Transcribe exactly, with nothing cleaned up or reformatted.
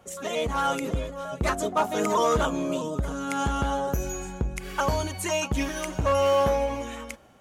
Explain how you got to buff and hold on me, cause I wanna take you home.